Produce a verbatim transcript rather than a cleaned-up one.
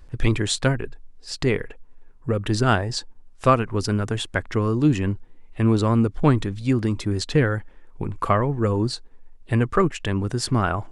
The painter started, stared, rubbed his eyes, thought it was another spectral illusion, and was on the point of yielding to his terror when Carl rose and approached him with a smile.